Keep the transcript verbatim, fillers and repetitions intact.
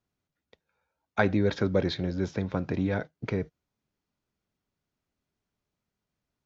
Hay diversas variaciones de esta infantería que